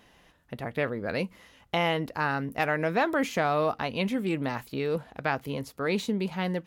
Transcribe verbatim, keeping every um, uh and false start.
I talked to everybody. And um, at our November show, I interviewed Matthew about the inspiration behind the